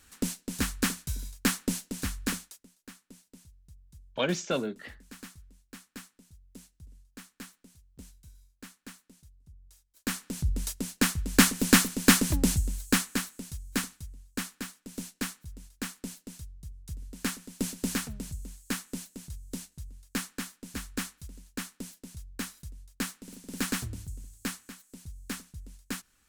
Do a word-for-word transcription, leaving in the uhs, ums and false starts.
Baristalık.